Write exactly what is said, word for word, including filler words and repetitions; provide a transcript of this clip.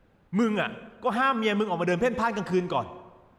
มึงอ่ะก็ห้ามเมียมึงออกมาเดินเพ่นพ่านกลางคืนก่อน